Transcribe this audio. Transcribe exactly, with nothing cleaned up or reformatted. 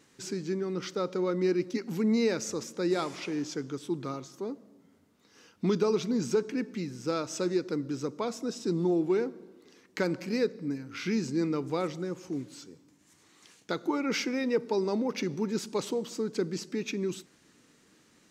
Соединенных Штатов Америки в несостоявшееся государство, мы должны закрепить за Советом Безопасности новые, конкретные, жизненно важные функции. Такое расширение полномочий будет способствовать обеспечению